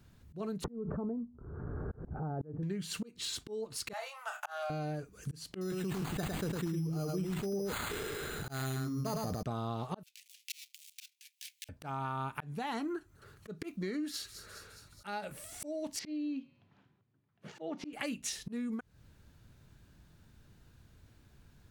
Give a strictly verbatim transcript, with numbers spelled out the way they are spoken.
One and two are coming. Uh, there's a new Switch sports game, uh, the spiritual successor to uh, Wii Sports. Um, ba, ba, ba, ba. Uh, and then the big news: uh, forty, forty-eight new.